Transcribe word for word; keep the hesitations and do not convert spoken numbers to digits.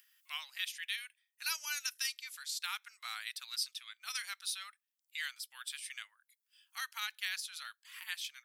Bottle History Dude, and I wanted to thank you for stopping by to listen to another episode here on the Sports History Network. Our podcasters are passionate